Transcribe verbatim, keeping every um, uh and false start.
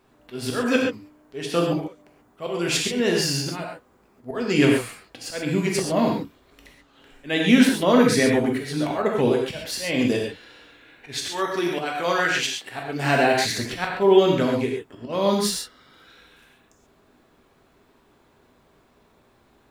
deserve them based on what color their skin is is not worthy of deciding who gets a loan. And I used the loan example because in the article it kept saying that historically black owners just haven't had access to capital and don't get loans.